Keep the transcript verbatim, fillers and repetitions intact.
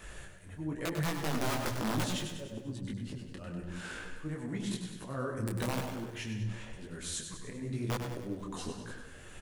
And who would ever have done that? Let's just have things to get done. Who would ever reached as far in the dog collection as our super annotated old clerk?